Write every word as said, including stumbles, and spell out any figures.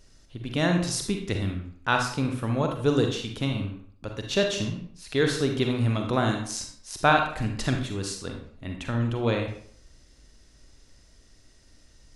He began to speak to him, asking from what village he came, but the Chechen, scarcely giving him a glance, spat contemptuously and turned away.